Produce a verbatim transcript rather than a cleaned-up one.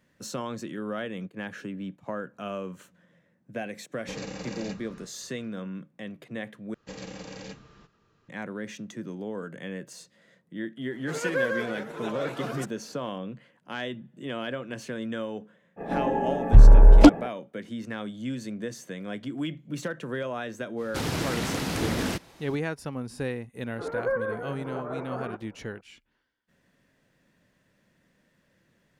the songs that you're writing can actually be part of that expression. People will be able to sing them and connect with adoration to the Lord, and it's you're you're, you're sitting there being like, the Lord gave me this song. I you know I don't necessarily know how all of this stuff came about, but He's now using this thing. Like we we start to realize that we're part of something. Yeah, we had someone say in our staff meeting, "Oh, you know, we know how to do church."